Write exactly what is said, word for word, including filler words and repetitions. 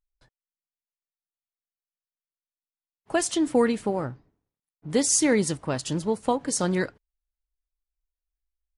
Question forty-four. This series of questions will focus on your